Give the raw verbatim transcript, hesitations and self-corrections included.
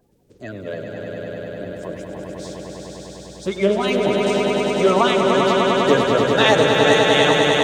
in the, in the first place. So your language, your language is dramatically